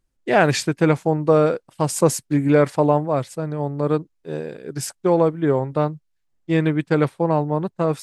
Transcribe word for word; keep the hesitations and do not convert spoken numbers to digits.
Yani işte telefonda hassas bilgiler falan varsa hani onların e, riskli olabiliyor. Ondan yeni bir telefon almanı tavsiye